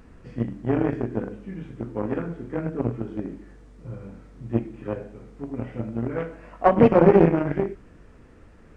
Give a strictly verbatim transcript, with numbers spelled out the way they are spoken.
Il y avait cette attitude, cette croyance, quand on faisait euh, des crêpes pour la Chandeleur, on savait les manger.